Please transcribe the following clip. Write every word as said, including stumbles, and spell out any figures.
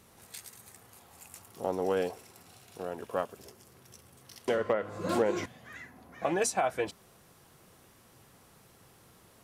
on the way around your property. Narrow pipe wrench. On this half inch